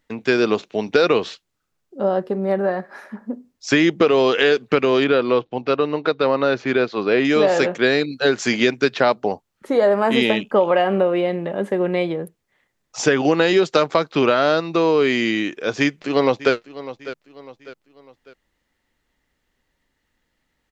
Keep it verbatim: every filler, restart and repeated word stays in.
de los punteros. Oh, qué mierda. Sí, pero, eh, pero mira, los punteros nunca te van a decir eso. Ellos se Claro. creen el siguiente Chapo. Sí, además están Y cobrando bien, ¿no? Según ellos. según ellos están facturando y así con los te- con los te- con los te- con los te-